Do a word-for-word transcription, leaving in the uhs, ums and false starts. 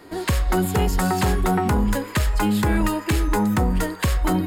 我最想见的某人，其实我并不否认，我